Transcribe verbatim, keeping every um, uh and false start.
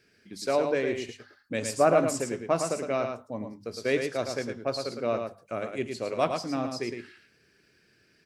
zaudējuši. Mēs varam sevi pasargāt, un tas veids, kā sevi pasargāt, ir caur vakcināciju.